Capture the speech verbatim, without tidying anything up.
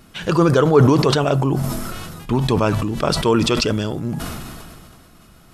e go me garu mo do to cha ba glo do to ba glo pastor le church me